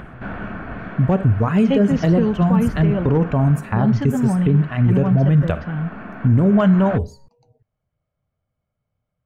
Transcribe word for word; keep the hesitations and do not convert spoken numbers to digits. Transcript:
But why Take does electrons and daily. protons have this spin angular momentum? No one knows.